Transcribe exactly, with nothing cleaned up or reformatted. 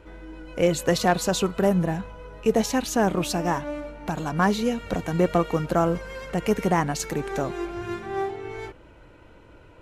És deixar-se sorprendre i deixar-se arrossegar per la màgia, però també pel control d'aquest gran escriptor.